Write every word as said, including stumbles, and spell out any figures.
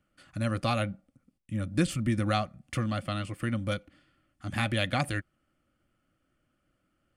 I never thought I'd, you know, this would be the route toward my financial freedom, but I'm happy I got there.